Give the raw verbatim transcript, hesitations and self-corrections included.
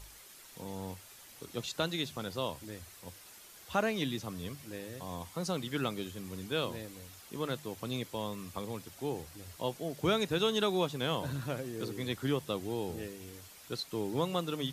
어, 역시 딴지 게시판에서 네. 어, 팔행일이삼님 네. 어, 항상 리뷰를 남겨주시는 분인데요. 네, 네. 이번에 또 버닝잇번 방송을 듣고 네. 어, 어, 고향이 대전이라고 하시네요. 예, 그래서 굉장히 그리웠다고. 예, 예. 그래서 또 음악만 들으면